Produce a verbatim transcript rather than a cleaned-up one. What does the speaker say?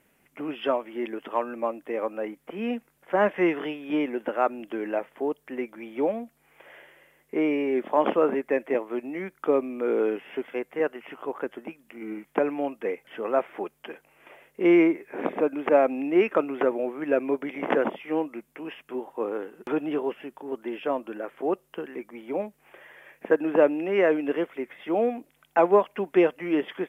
douze janvier, le tremblement de terre en Haïti. Fin février, le drame de La Faute, l'Aiguillon. Et Françoise est intervenue comme euh, secrétaire des secours catholiques du Talmondais sur La Faute. Et ça nous a amené, quand nous avons vu la mobilisation de tous pour euh, venir au secours des gens de La Faute, l'Aiguillon, ça nous a amené à une réflexion. Avoir tout perdu, est-ce que